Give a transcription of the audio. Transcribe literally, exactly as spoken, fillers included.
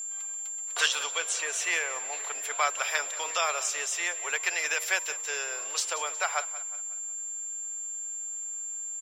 التجربات السياسية ممكن في بعض الأحيان تكون ظاهرة سياسية، ولكن إذا فاتت المستوى نتاعها